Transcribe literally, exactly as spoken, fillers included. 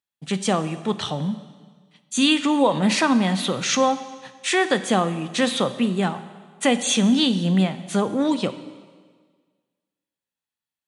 这教育不同，即如我们上面所说，知的教育之所必要，在情义一面则乌有。